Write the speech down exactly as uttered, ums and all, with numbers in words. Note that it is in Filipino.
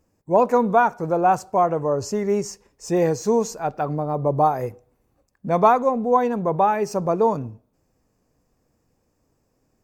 Welcome back to the last part of our series, Si Jesus at ang mga babae. Nabago ang buhay ng babae sa balon.